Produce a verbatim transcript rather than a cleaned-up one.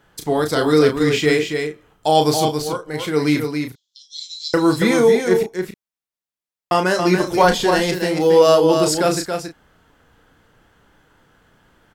Sports. I really appreciate all the support. Make sure to leave a review. If, if you comment, leave a question, anything, we'll uh, we'll discuss it.